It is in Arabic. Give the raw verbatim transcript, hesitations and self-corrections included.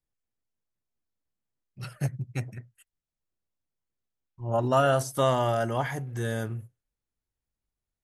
والله يا اسطى، الواحد